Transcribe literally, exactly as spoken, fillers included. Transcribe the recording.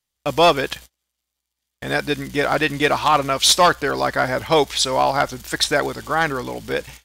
above it, and that didn't get I didn't get a hot enough start there like I had hoped, so I'll have to fix that with a grinder a little bit.